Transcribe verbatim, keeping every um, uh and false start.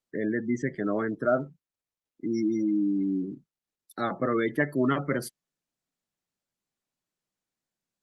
él les dice que no va a entrar y aprovecha que una persona,